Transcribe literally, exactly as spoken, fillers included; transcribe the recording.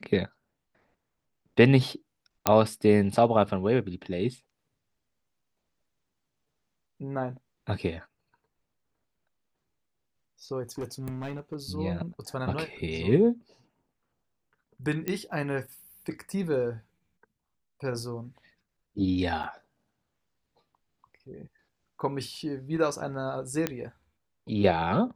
Okay. Bin ich aus den Zauberern von Waverly Place? Nein. Okay. So, jetzt wieder zu meiner Person. Ja. Und zwar einer neuen Okay. Person. Bin ich eine fiktive Person? Ja. Okay. Komme ich wieder aus einer Serie? Ja.